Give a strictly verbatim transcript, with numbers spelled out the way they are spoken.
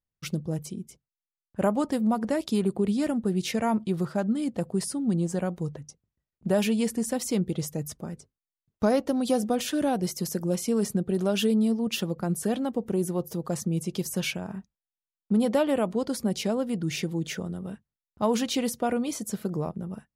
нужно платить. Работая в Макдаке или курьером по вечерам и в выходные такой суммы не заработать, даже если совсем перестать спать. Поэтому я с большой радостью согласилась на предложение лучшего концерна по производству косметики в США. Мне дали работу сначала ведущего ученого, а уже через пару месяцев и главного.